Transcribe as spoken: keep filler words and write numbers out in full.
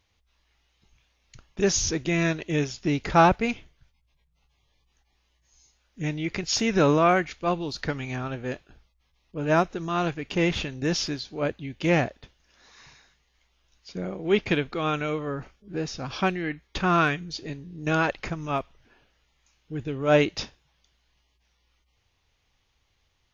This again is the copy, and you can see the large bubbles coming out of it. Without the modification, this is what you get. So we could have gone over this a hundred times and not come up with the right